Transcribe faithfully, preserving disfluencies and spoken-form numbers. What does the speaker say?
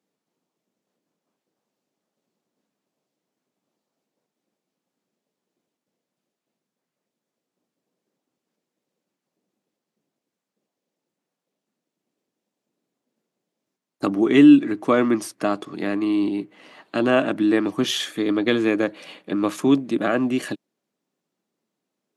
طب وإيه الrequirements بتاعته؟ يعني أنا قبل ما أخُش في مجال زي ده، المفروض يبقى عندي خل